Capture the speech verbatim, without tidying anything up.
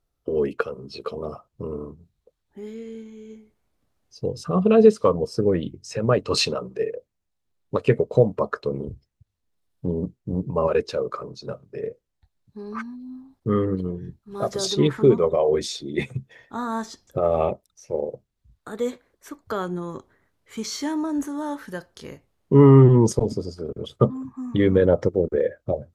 多い感じかな。うん。へえ。そう、サンフランシスコはもうすごい狭い都市なんで、まあ、結構コンパクトに、にに回れちゃう感じなんで、うーん。うん。あとまあじゃあでシーもその、フードが美味しい。ああ、しあー、そあれ、そっか、あの、フィッシャーマンズワーフだっけ？う。うん、そうそうそうそう。うん、うん、有名なところで、はい。